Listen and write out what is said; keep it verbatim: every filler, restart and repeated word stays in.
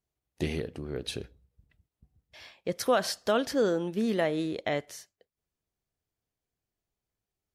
det her, du hører til? Jeg tror, at stoltheden hviler i, at